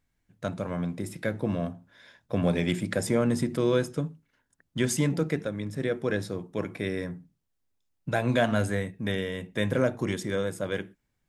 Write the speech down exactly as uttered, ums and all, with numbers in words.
tanto armamentística como, como de edificaciones y todo esto. Yo siento que también sería por eso, porque dan ganas de, de, te entra la curiosidad de saber